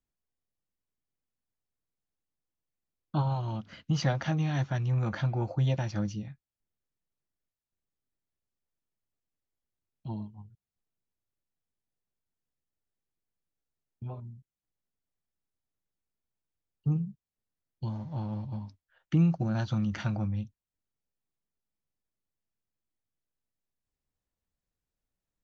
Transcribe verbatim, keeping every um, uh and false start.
哦，你喜欢看恋爱番，你有没有看过《辉夜大小姐》？哦，嗯嗯，哦哦哦哦，冰果那种你看过没？